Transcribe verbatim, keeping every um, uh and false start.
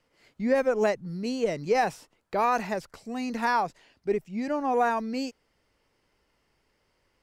You haven't let me in. Yes, God has cleaned house, but if you don't allow me